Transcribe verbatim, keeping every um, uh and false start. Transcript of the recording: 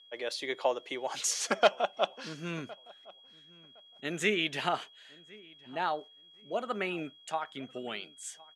I guess you could call the P ones. mm-hmm. Indeed. Indeed. Now, what are the main talking points